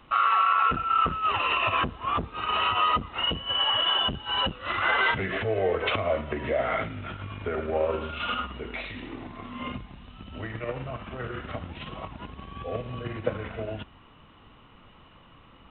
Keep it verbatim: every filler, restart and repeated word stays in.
Before time began, there was the cube. We know not where it comes from, only that it holds